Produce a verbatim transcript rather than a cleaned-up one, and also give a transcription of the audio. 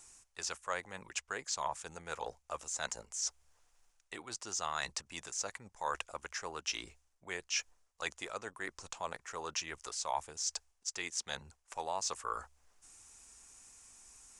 is a fragment which breaks off in the middle of a sentence. It was designed to be the second part of a trilogy which, like the other great Platonic trilogy of the sophist, statesman, philosopher,